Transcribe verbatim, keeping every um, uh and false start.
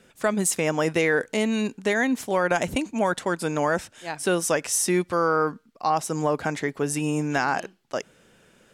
from his family. They're in they're in Florida, I think more towards the north. Yeah. So it's like super awesome low country cuisine that like